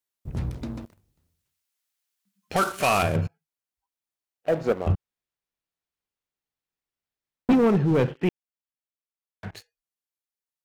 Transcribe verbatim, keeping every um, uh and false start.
Part five. Eczema. Anyone who has seen